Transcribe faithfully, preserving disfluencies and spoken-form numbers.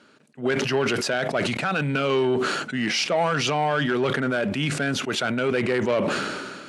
with Georgia Tech. Like, you kind of know who your stars are. You're looking at that defense, which I know they gave up